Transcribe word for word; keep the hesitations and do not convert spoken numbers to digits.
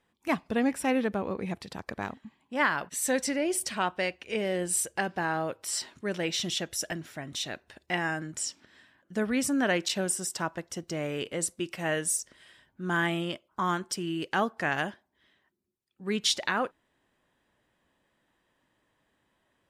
Yeah, but I'm excited about what we have to talk about. Yeah. So today's topic is about relationships and friendship. And the reason that I chose this topic today is because my auntie Elka reached out.